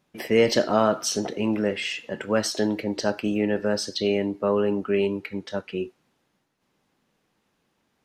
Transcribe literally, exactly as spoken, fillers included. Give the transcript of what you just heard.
Theatre Arts and English at Western Kentucky University in Bowling Green, Kentucky.